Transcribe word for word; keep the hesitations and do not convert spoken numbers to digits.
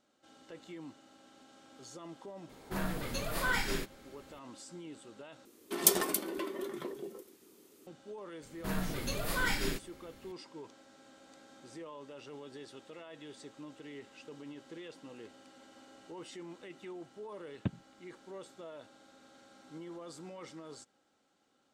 таким замком вот там снизу, да? Упоры сделал всю катушку, сделал даже вот здесь вот радиусик внутри, чтобы не треснули. В общем, эти упоры, их просто невозможно